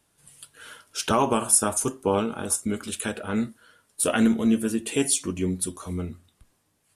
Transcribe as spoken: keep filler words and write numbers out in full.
Staubach sah Football als Möglichkeit an, zu einem Universitätsstudium zu kommen.